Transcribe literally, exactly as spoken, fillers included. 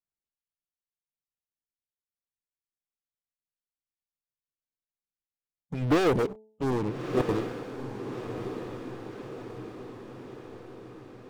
Doğru, doğru, doğru.